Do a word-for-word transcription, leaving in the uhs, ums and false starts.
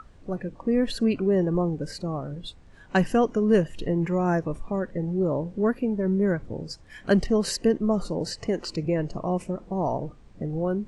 Like a clear sweet wind among the stars, I felt the lift and drive of heart and will working their miracles, until spent muscles tensed again to offer all in one